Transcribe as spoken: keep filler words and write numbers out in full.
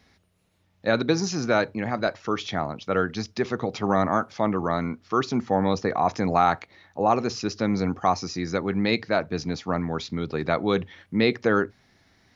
Yeah, the businesses that, you know, have that first challenge, that are just difficult to run, aren't fun to run, first and foremost, they often lack a lot of the systems and processes that would make that business run more smoothly, that would make their